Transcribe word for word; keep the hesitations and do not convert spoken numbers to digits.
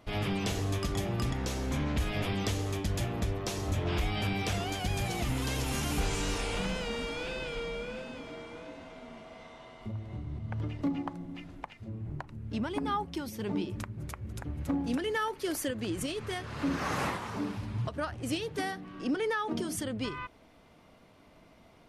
Ima li nauke u Srbiji? Ima li nauke u Srbiji? Izvinite. Opro, izvinite, ima li nauke u Srbiji?